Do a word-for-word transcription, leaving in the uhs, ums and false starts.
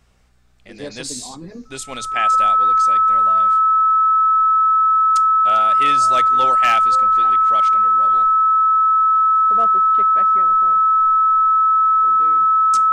And is then this on him? This one is passed out, but looks like they're alive. Uh, his like lower half is completely crushed under rubble. What about this chick back here in the corner? Or dude?